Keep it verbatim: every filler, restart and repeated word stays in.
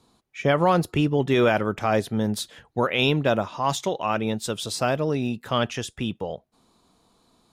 Chevron's People Do advertisements were aimed at a hostile audience of societally conscious people.